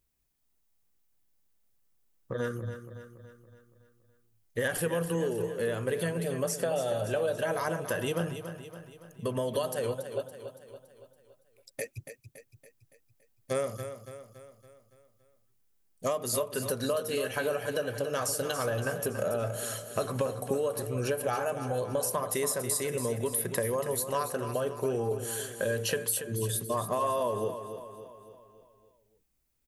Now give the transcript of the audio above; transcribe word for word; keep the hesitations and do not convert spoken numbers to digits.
آه. يا اخي برضو، آه، امريكا يمكن ماسكه لولا دراع العالم تقريبا بموضوع تايوان. اه اه بالظبط. انت دلوقتي الحاجه الوحيده اللي بتمنع الصين على انها تبقى اكبر قوه تكنولوجيه في العالم م- مصنع تي اس ام سي اللي موجود في تايوان، وصناعه المايكرو آه، تشيبس، وصناعه اه